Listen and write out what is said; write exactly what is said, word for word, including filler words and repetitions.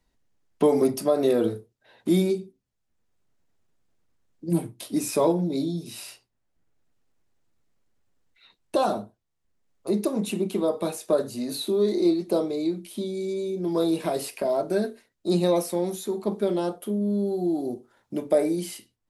Pô, muito maneiro. E, e só um mês. Tá. Então, o time que vai participar disso, ele tá meio que numa enrascada em relação ao seu campeonato no país.